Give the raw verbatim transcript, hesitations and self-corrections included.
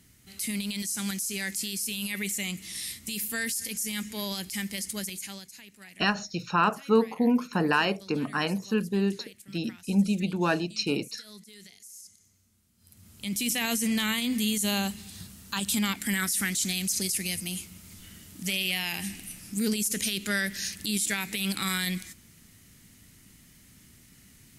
tuning into someone's C R T, seeing everything. The first example of Tempest was a teletypewriter. Erst die Farbwirkung verleiht dem Einzelbild die Individualität. In two thousand nine, these uh, I cannot pronounce French names, please forgive me. They uh, released a paper eavesdropping on